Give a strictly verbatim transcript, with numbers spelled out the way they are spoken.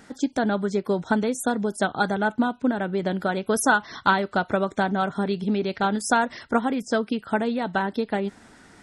चित्त नबुझेको भन्दै सर्वोच्च अदालतमा पुनरावेदन गरेको छ। आयोगका प्रवक्ता नरहरि घिमिरेका अनुसार प्रहरी चौकी खडैया बाँकेका